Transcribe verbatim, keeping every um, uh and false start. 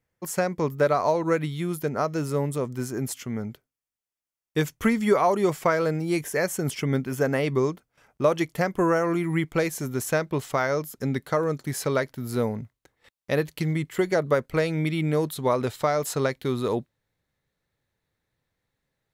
samples that are already used in other zones of this instrument. If Preview Audio File in E X S instrument is enabled, Logic temporarily replaces the sample files in the currently selected zone, and it can be triggered by playing MIDI notes while the file selector is open.